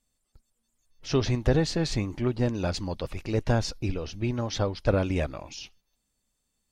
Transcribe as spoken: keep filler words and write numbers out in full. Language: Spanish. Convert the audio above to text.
Sus intereses incluyen las motocicletas y los vinos australianos.